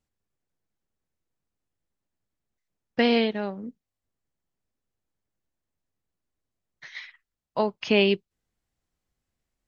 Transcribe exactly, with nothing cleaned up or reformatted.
Pero, ok,